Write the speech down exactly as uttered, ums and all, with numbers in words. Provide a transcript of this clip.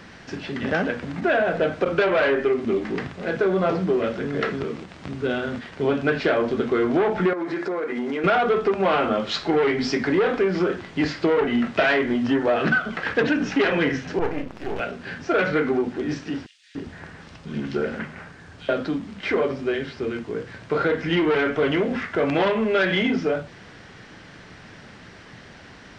Сочинять. Да? Так, да, так поддавая друг другу. Это у нас была такая тоже. Да. Вот начало-то такое. Вопли аудитории. Не надо тумана. Вскроем секрет из истории тайны дивана. Это тема истории дивана. Сразу же глупые стихи. Да. А тут черт знает что такое. Похотливая Понюшка, Монна Лиза.